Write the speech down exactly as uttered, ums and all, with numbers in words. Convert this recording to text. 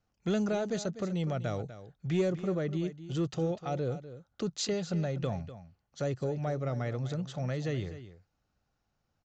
लोंग्रा बेसादफोरनि मादाव बियरफोर बायदि जुथ' आरो तुत्से होननाय दं, जायखौ माइब्रा माइरंजों संनाय जायो।